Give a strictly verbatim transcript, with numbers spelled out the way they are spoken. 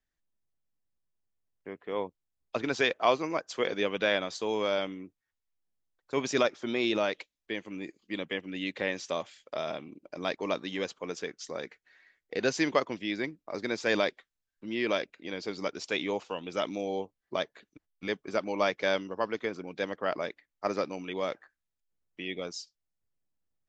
Cool, cool. I was gonna say I was on like Twitter the other day and I saw um so obviously like for me like being from the you know being from the U K and stuff um and like all like the U S politics like it does seem quite confusing. I was gonna say like from you like you know so like the state you're from is that more like lib is that more like um Republicans or more Democrat like how does that normally work for you guys?